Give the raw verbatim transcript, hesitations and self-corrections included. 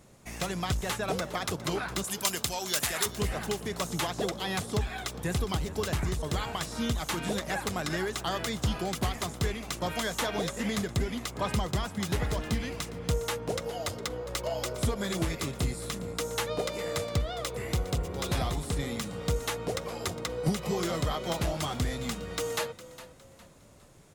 Dans les marques, elle me pas to blow. Don't sleep on the ball, you're steady close to full fit cause you watch it with iron soap. Dance to my hit code like this. A rap machine, I produce an S for my lyrics. R P G gon' bounce and spitting. But for yourself when you see me in the building. Cause my rounds be living for healing. So many ways to this. Well, I will say you. Who put your rapper on my menu?